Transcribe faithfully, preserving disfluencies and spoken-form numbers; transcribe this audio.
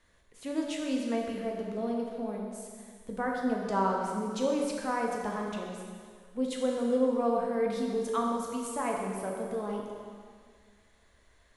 Through the trees might be heard the blowing of horns, the barking of dogs, and the joyous cries of the hunters, which when the little roe heard he was almost beside himself with delight.